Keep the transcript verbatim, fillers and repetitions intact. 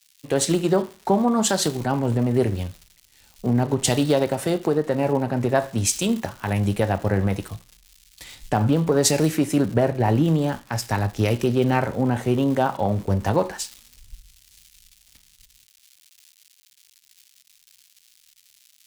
Es líquido, ¿cómo nos aseguramos de medir bien? Una cucharilla de café puede tener una cantidad distinta a la indicada por el médico. También puede ser difícil ver la línea hasta la que hay que llenar una jeringa o un cuentagotas.